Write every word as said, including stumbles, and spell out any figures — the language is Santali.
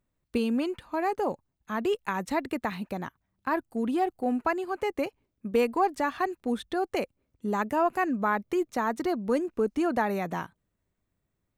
ᱯᱮᱢᱮᱱᱴ ᱦᱚᱨᱟ ᱫᱚ ᱟᱹᱰᱤ ᱟᱡᱷᱟᱴ ᱜᱮ ᱛᱟᱦᱮᱸ ᱠᱟᱱᱟ, ᱟᱨ ᱠᱩᱨᱤᱭᱟᱨ ᱠᱳᱢᱯᱟᱱᱤ ᱦᱚᱛᱮᱛᱮ ᱵᱮᱜᱚᱨ ᱡᱟᱦᱟᱱ ᱯᱩᱥᱴᱟᱹᱣ ᱛᱮ ᱞᱟᱜᱟᱣ ᱟᱠᱟᱱ ᱵᱟᱹᱲᱛᱤ ᱪᱟᱨᱡᱽ ᱨᱮ ᱵᱟᱹᱧ ᱯᱟᱹᱛᱭᱟᱹᱣ ᱫᱟᱲᱮᱭᱟᱫᱟ ᱾